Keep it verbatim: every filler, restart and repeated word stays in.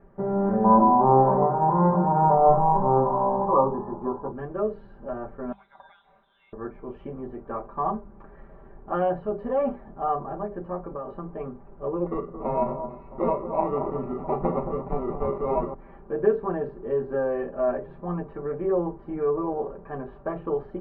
Hello, this is Joseph Mendoz uh, from virtual sheet music dot com. Uh, so today, um, I'd like to talk about something a little bit, uh, but this one is, is uh, uh, I just wanted to reveal to you a little kind of special secret.